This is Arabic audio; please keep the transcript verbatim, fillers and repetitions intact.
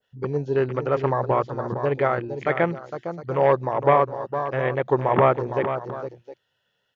بننزل المدرسة مع بعض، لما بنرجع السكن بنقعد مع بعض، آه، ناكل مع بعض، نذاكر.